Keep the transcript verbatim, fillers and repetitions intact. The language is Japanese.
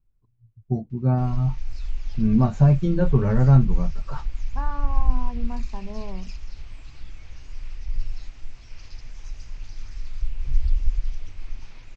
僕が、うん、まあ最近だとララランドがあったか。ああ、ありましたね。